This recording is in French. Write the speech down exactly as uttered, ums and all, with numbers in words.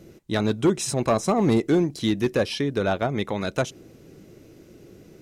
Il y en a deux qui sont ensemble et une qui est détachée de la rame et qu'on attache